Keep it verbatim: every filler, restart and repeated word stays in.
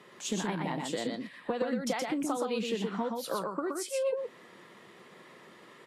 should I mention? Whether debt consolidation helps or hurts you?